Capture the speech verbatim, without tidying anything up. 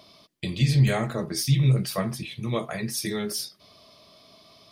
In diesem Jahr gab es siebenundzwanzig Nummer-eins-Singles.